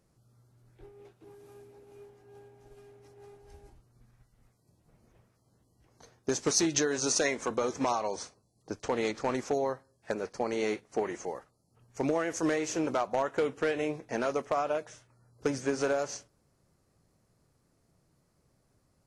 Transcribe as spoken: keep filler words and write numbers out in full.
This procedure is the same for both models, the twenty-eight twenty-four and the twenty-eight forty-four. For more information about barcode printing and other products, please visit us